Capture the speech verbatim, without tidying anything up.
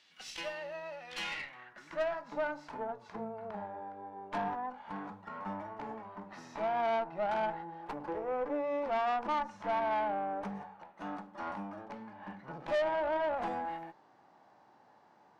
Say, say just what you want, 'cause I got my baby on my side. Baby,